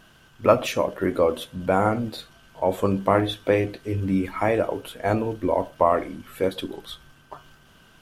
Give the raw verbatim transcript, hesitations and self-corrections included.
Bloodshot Records bands often participate in the Hideout's annual Block Party festivals.